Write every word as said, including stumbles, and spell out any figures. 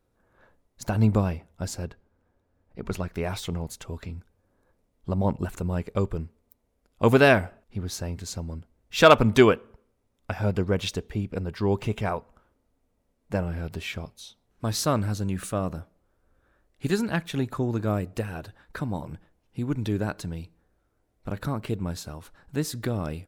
"Standing by," I said. It was like the astronauts talking. Lamont left the mic open. "Over there," he was saying to someone. "Shut up and do it." I heard the register peep and the drawer kick out. Then I heard the shots. My son has a new father. He doesn't actually call the guy Dad. Come on, he wouldn't do that to me. But I can't kid myself. This guy